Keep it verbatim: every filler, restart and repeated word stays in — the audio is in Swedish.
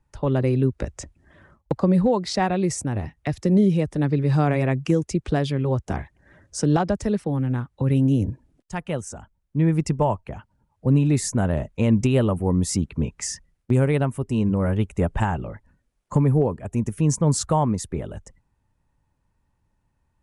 hålla dig i loopet. Och kom ihåg, kära lyssnare, efter nyheterna vill vi höra era guilty pleasure-låtar. Så ladda telefonerna och ring in. Tack Elsa, nu är vi tillbaka. Och ni lyssnare är en del av vår musikmix. Vi har redan fått in några riktiga pärlor. Kom ihåg att det inte finns någon skam i spelet.